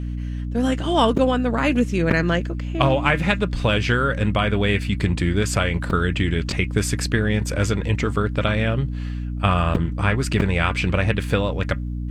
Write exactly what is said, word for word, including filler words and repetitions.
They're like, oh, I'll go on the ride with you. And I'm like, okay. Oh, I've had the pleasure. And by the way, if you can do this, I encourage you to take this experience as an introvert that I am. Um, I was given the option, but I had to fill out like a